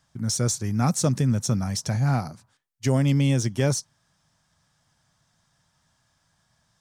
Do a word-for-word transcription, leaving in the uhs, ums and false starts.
necessity, not something that's a nice to have. Joining me as a guest